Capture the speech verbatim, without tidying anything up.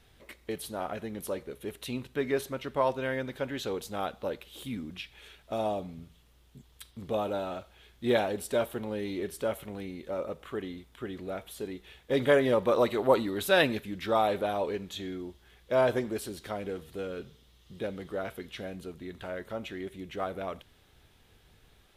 it's not. I think it's like the fifteenth biggest metropolitan area in the country, so it's not like huge. Um, but uh, yeah, it's definitely it's definitely a, a pretty pretty left city, and kind of you know. But like what you were saying, if you drive out into, I think this is kind of the demographic trends of the entire country. If you drive out